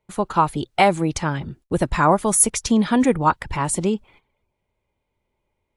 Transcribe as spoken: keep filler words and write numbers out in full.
for coffee every time with a powerful sixteen hundred watt capacity.